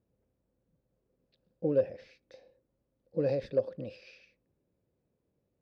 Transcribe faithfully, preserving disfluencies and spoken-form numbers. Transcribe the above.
Ulehest, ulehest Loch Nish.